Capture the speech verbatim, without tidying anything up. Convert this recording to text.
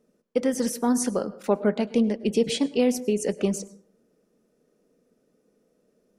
It is responsible for protecting the Egyptian airspace against